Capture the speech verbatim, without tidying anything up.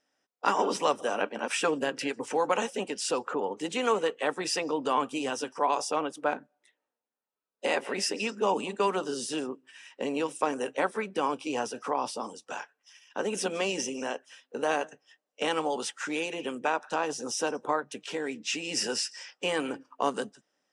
I always love that. I mean, I've shown that to you before, but I think it's so cool. Did you know that every single donkey has a cross on its back? Every single, you go, you go to the zoo and you'll find that every donkey has a cross on his back. I think it's amazing that that animal was created and baptized and set apart to carry Jesus in on the